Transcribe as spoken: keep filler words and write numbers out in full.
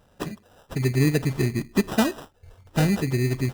the derivative is this side, and the derivative